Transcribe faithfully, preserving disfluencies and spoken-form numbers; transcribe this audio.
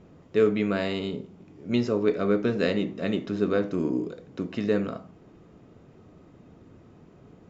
that will be my means of wea~ uh weapons that I need I need to survive to to kill them lah